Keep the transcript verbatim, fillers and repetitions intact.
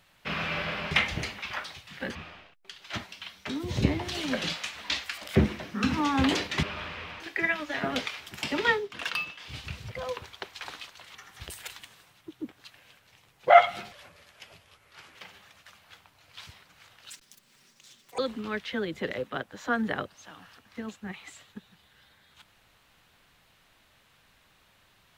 But, okay. Come on. The girl's out. Come on. Let's go. A little more chilly today, but the sun's out, so it feels nice.